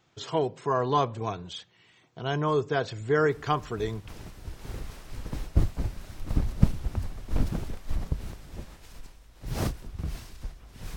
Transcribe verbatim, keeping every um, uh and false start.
hope for our loved ones. And I know that that's very comforting.